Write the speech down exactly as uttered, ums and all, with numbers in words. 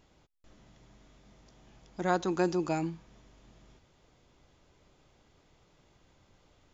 радуга дуга